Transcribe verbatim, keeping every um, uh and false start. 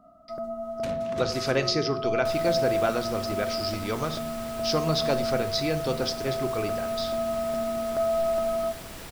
Les diferències ortogràfiques derivades dels diversos idiomes són les que diferencien totes tres localitats.